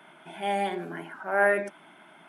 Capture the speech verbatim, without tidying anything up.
head and my heart.